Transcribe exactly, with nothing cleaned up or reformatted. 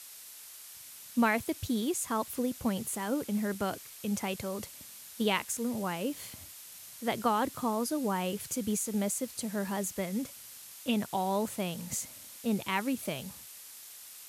Martha Peace helpfully points out in her book entitled The Excellent Wife that God calls a wife to be submissive to her husband in all things, in everything.